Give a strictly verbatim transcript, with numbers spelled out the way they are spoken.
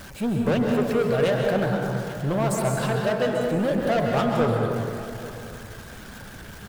ᱤᱧ ᱵᱟᱹᱧ ᱯᱟᱹᱛᱭᱟᱹᱣ ᱫᱟᱲᱮᱭᱟᱜ ᱠᱟᱱᱟ ᱱᱚᱣᱟ ᱥᱟᱸᱜᱷᱟᱨ ᱜᱟᱫᱮᱞ ᱛᱤᱱᱟᱹᱜ ᱴᱟ ᱵᱟᱝ ᱜᱚᱲᱚ